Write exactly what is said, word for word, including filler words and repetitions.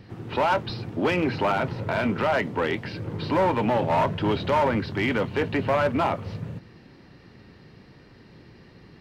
Flaps, wing slats, and drag brakes slow the Mohawk to a stalling speed of fifty-five knots.